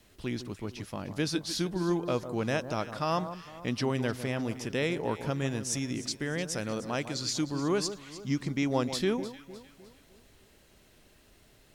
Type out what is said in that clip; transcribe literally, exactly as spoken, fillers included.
pleased with what you find. Visit Subaru of Gwinnett dot com and join their family today, or come in and see the experience. I know that Mike is a Subaruist. You can be one too.